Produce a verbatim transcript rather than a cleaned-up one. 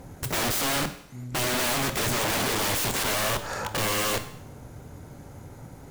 Dansan dünyanın gezegenleri var sıfıra